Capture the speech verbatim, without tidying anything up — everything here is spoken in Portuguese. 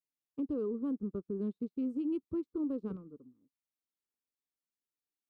Então eu levanto-me para fazer um xixizinho e depois tumba, já não durmo mais.